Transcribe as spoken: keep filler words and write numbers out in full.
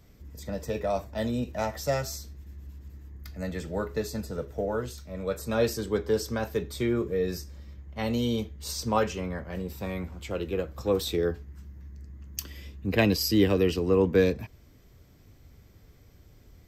It's gonna take off any excess and then just work this into the pores. And what's nice is with this method too is any smudging or anything, I'll try to get up close here. You can kind of see how there's a little bit